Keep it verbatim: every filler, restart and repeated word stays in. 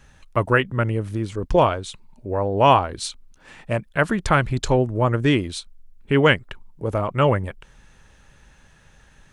A great many of these replies were lies, and every time he told one of these, he winked without knowing it.